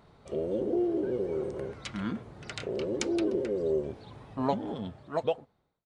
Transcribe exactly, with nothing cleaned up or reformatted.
Oh. Hmm? Oh. Look. Look. Look.